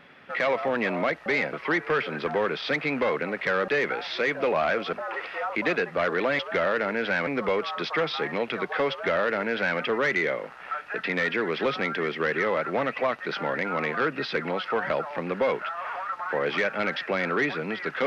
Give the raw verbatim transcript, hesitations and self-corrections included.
Californian Mike Behan, three persons aboard a sinking boat in the Carib Davis, saved the lives of... He did it by relaying guard on his amateur the boat's distress signal to the Coast Guard on his amateur radio. The teenager was listening to his radio at one o'clock this morning when he heard the signals for help from the boat. For as yet unexplained reasons, the Coast